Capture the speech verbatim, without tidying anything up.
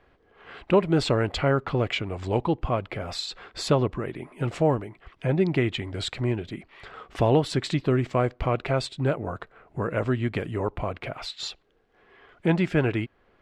Don't miss our entire collection of local podcasts celebrating, informing, and engaging this community. Follow sixty thirty-five Podcast Network wherever you get your podcasts. In Dfinity,